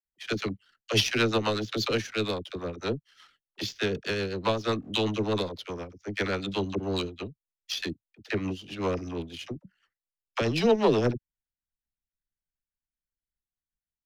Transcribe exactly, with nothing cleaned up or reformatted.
İşte, atıyorum aşure zamanı, işte, mesela aşure dağıtıyorlardı. İşte, eee, bazen dondurma dağıtıyorlardı. Genelde dondurma oluyordu. İşte, temmuz civarında olduğu için. Bence olmalı. Hani